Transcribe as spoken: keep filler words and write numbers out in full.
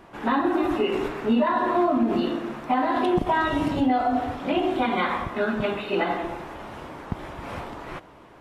まもなくにばんホームに多摩センター行きの電車が到着します。